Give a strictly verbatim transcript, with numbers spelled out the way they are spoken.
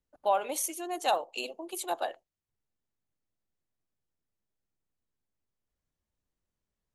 গরমের সিজনে যাও এরকম কিছু ব্যাপার?